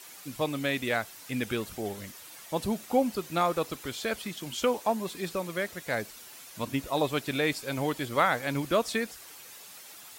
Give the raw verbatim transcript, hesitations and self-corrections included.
van de media in de beeldvorming. Want hoe komt het nou dat de perceptie soms zo anders is dan de werkelijkheid? Want niet alles wat je leest en hoort is waar. En hoe dat zit,